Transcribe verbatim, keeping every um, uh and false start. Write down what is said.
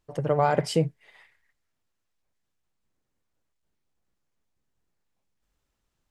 a trovarci.